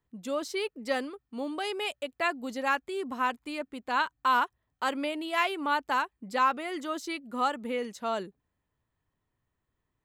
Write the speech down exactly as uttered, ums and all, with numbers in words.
जोशीक जन्म मुम्बईमे एकटा गुजराती भारतीय पिता आ अर्मेनियाई माता, जाबेल जोशीक घर भेल छल।